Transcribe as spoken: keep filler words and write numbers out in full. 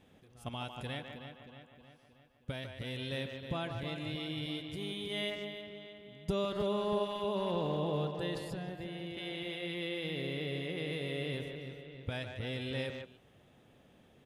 समाप्त करें। पहले पढ़ लीजिए दुरूद शरीफ, पहले